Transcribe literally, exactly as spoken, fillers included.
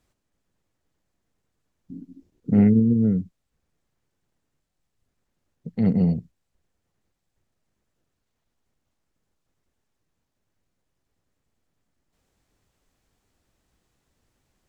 อืมอืมอืม